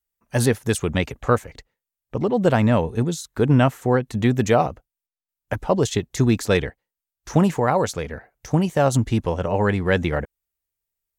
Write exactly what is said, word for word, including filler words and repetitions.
as if this would make it perfect, but little did I know it was good enough for it to do the job. I published it two weeks later. twenty-four hours later, twenty thousand people had already read the article.